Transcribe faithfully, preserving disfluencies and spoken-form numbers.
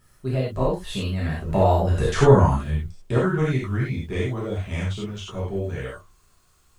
We had both seen him at the ball at the Turon, and everybody agreed they were the handsomest couple there.